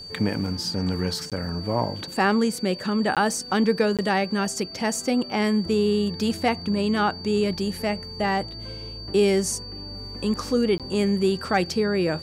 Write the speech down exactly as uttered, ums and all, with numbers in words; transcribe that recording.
commitments and the risks that are involved. Families may come to us, undergo the diagnostic testing, and the defect may not be a defect that is included in the criteria